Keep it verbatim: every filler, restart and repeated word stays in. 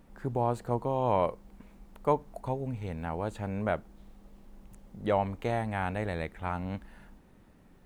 คือบอสเขาก็ก็เขาคงเห็นนะว่าฉันแบบยอมแก้งานได้หลายๆครั้ง